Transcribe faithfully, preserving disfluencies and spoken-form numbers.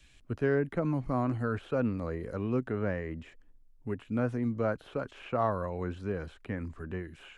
But there had come upon her suddenly a look of age, which nothing but such sorrow as this can produce.